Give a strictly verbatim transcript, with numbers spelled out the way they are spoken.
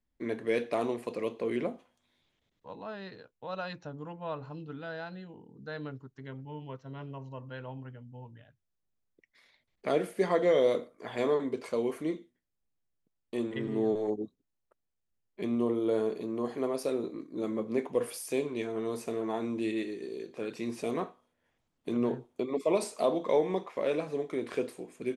انك بعدت عنهم فترات طويلة؟ والله ولا أي تجربة، الحمد لله يعني، ودايما كنت جنبهم وأتمنى أفضل باقي العمر جنبهم يعني. تعرف في حاجة احيانا بتخوفني، إيه هي؟ انه انه ال... انه احنا مثلا لما بنكبر في السن، يعني انا مثلا عندي ثلاثين سنة، تمام. انه انه خلاص ابوك او امك في اي لحظة ممكن يتخطفوا، فدي